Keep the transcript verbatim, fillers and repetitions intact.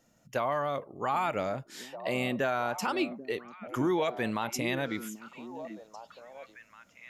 Dara Rada. And uh, Tommy grew up in Montana before.